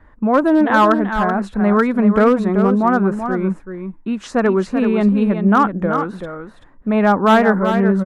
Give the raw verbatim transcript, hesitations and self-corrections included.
More than an More hour than had hour passed, passed, and they were even, they were dozing, even dozing when one of the three, three, each said it was he, and he had not dozed, dozed, made out Riderhood and his